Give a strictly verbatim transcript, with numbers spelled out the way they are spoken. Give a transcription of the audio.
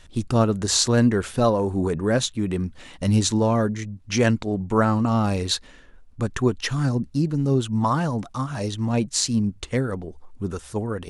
He thought of the slender fellow who had rescued him and his large, gentle brown eyes, but to a child even those mild eyes might seem terrible with authority.